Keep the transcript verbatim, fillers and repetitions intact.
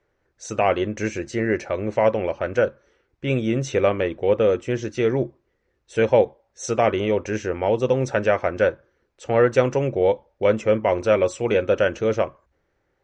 斯大林指使金日成发动了韩战，并引起了美国的军事介入。随后，斯大林又指使毛泽东参加韩战，从而将中国完全绑在了苏联的战车上。